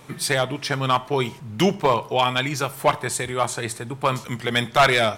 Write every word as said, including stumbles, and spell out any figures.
să-i aducem înapoi după o analiză foarte serioasă este după implementarea